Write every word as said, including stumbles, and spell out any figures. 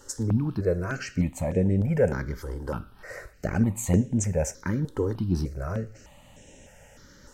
Minute der Nachspielzeit eine Niederlage verhindern. Damit senden sie das eindeutige Signal,